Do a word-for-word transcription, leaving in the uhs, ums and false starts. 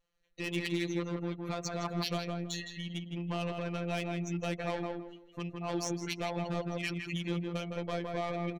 Der die Knie von Rückfahrtsgrafen scheint, die liegen mal auf einer Rheininsel bei Kau. Von außen bestaunt haben sie schon viele beim Vorbeifahren